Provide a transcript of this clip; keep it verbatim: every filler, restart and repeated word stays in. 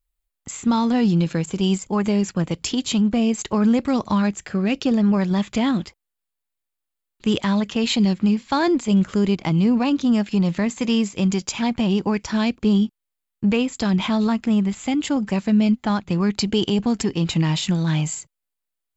Smaller universities or those with a teaching-based or liberal arts curriculum were left out. The allocation of new funds included a new ranking of universities into Type A or Type B, based on how likely the central government thought they were to be able to internationalize.